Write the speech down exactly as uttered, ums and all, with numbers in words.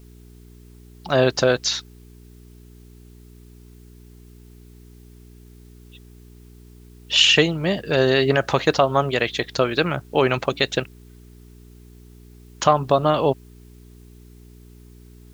Evet, evet. Şey mi? Ee, yine paket almam gerekecek tabii, değil mi? Oyunun paketin. Tam bana o